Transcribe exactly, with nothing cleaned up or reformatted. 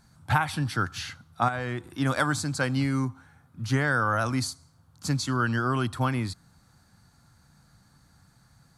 Passion Church. I, you know, ever since I knew Jer, or at least since you were in your early twenties,